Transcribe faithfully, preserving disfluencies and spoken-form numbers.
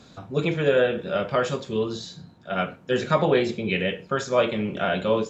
Looking for the uh, PowerShell tools, uh, there's a couple ways you can get it. First of all, you can uh, go